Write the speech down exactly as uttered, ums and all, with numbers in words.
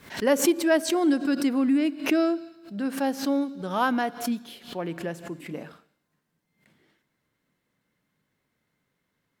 La situation ne peut évoluer que de façon dramatique pour les classes populaires.